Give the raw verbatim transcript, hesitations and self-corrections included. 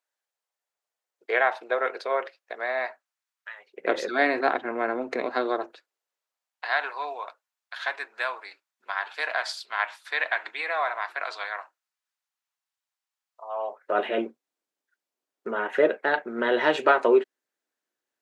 بيلعب في الدوري الإيطالي، تمام. طب ثواني، لا عشان أنا ممكن أقول حاجة غلط. هل هو خد الدوري مع الفرقة مع الفرقة كبيرة ولا مع فرقة صغيرة؟ اه سؤال حلو. مع فرقة ملهاش باع طويل.